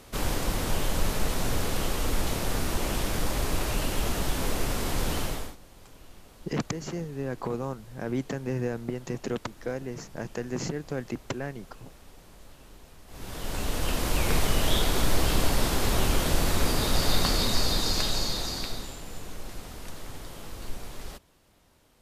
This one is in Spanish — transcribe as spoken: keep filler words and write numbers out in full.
Especies de acodón habitan desde ambientes tropicales hasta el desierto altiplánico.